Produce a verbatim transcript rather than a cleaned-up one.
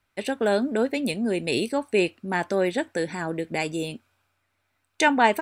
rất lớn đối với những người Mỹ gốc Việt mà tôi rất tự hào được đại diện. Trong bài